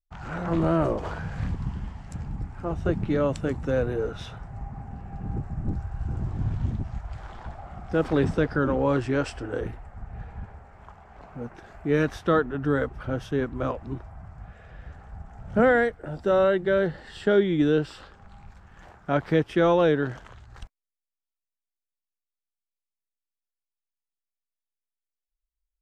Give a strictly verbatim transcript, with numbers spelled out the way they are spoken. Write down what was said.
I don't know. How thick y'all think that is? Definitely thicker than it was yesterday. But yeah, it's starting to drip. I see it melting. Alright, I thought I'd go show you this. I'll catch y'all later.